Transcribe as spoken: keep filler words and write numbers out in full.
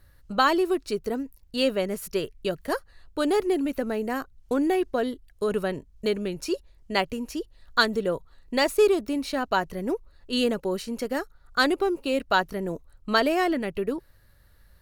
బాలీవుడ్ చిత్రం ఎ వెనస్డే యొక్క పునర్నిర్మితమైన ఉన్నైపోల్ ఒరువన్ నిర్మించి, నటించి, అందులో నసీరుద్దీన్ షా పాత్రను ఈయన పోషించగా, అనుపమ్ ఖేర్ పాత్రను మలయాళ నటుడు